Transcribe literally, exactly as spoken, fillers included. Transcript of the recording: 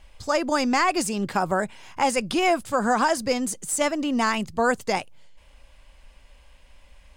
Playboy magazine cover as a gift for her husband's seventy-ninth birthday.